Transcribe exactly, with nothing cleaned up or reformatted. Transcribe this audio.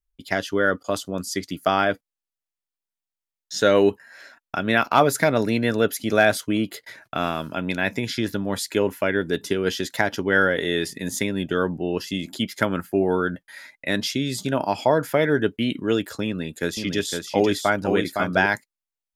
Cachoeira plus one sixty-five. So, I mean, I, I was kind of leaning Lipski last week. Um, I mean, I think she's the more skilled fighter of the two. It's just Cachoeira is insanely durable. She keeps coming forward, and she's, you know, a hard fighter to beat really cleanly because she just she always just finds a way to come back.